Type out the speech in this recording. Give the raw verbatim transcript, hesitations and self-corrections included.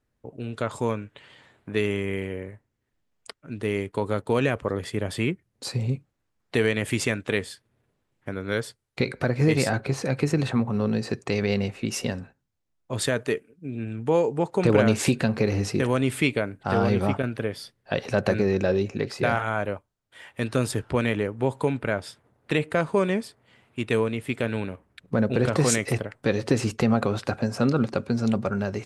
un cajón de, de Coca-Cola, por decir así, Sí. te benefician tres, ¿entendés? ¿Qué, para qué sería? Es, ¿A qué, se- a qué se le llama cuando uno dice te benefician? o sea, te, mm, vos, vos Te compras, bonifican, querés te decir. bonifican, te Ahí va. bonifican tres. Ahí el ataque En- de la dislexia. claro. Entonces, ponele, vos compras tres cajones y te bonifican uno, Bueno, un pero este, cajón es, es- extra. pero este sistema que vos estás pensando lo estás pensando para una